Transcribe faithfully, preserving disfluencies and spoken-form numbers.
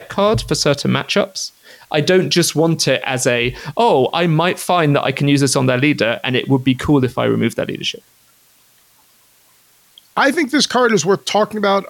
card for certain matchups. I don't just want it as a, oh, I might find that I can use this on their leader, and it would be cool if I remove their leadership. I think this card is worth talking about